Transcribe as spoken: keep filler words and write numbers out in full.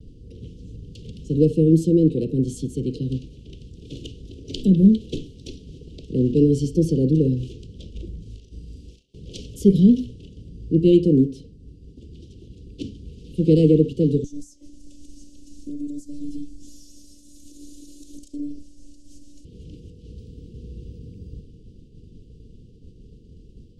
Ça doit faire une semaine que l'appendicite s'est déclaré. Ah bon? Elle a une bonne résistance à la douleur. C'est grave? Une péritonite. Faut qu'elle aille à l'hôpital d'urgence. L'ambulance va arriver.